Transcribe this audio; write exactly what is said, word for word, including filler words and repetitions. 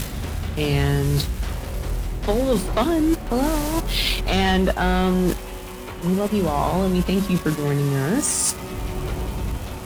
and full of fun. Hello. And um, we love you all, and we thank you for joining us.